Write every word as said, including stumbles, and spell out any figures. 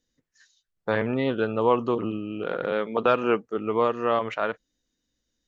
فاهمني؟ لان برضو المدرب اللي بره مش عارف